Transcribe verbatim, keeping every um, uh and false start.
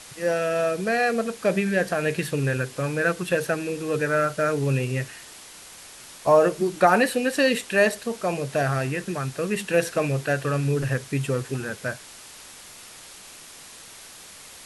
या, मैं मतलब कभी भी अचानक ही सुनने लगता हूँ, मेरा कुछ ऐसा मूड वगैरह का वो नहीं है। और वो गाने सुनने से स्ट्रेस तो कम होता है, हाँ ये तो मानता हूँ कि स्ट्रेस कम होता है, थोड़ा मूड हैप्पी जॉयफुल रहता है।